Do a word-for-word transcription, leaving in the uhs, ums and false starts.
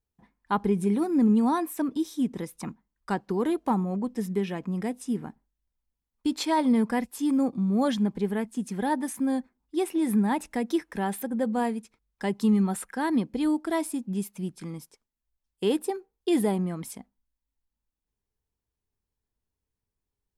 определенным нюансам и хитростям, которые помогут избежать негатива. Печальную картину можно превратить в радостную, если знать, каких красок добавить, какими мазками приукрасить действительность. Этим и займемся.